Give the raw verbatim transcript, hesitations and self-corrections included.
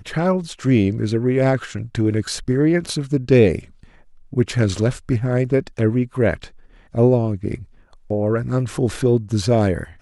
A child's dream is a reaction to an experience of the day which has left behind it a regret, a longing, or an unfulfilled desire.